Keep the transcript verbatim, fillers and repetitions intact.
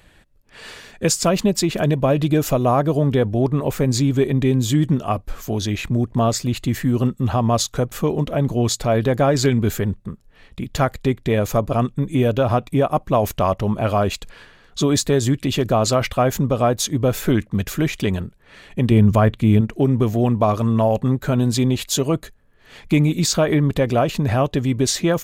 Es zeichnet sich eine baldige Verlagerung der Bodenoffensive in den Süden ab, wo sich mutmaßlich die führenden Hamas-Köpfe und ein Großteil der Geiseln befinden. Die Taktik der verbrannten Erde hat ihr Ablaufdatum erreicht. So ist der südliche Gazastreifen bereits überfüllt mit Flüchtlingen. In den weitgehend unbewohnbaren Norden können sie nicht zurück. Ginge Israel mit der gleichen Härte wie bisher